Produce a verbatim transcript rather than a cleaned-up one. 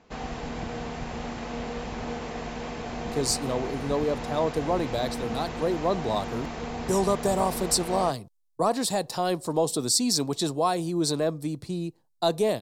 Because, you know, even though we have talented running backs, they're not great run blockers. Build up that offensive line. Rodgers had time for most of the season, which is why he was an M V P again.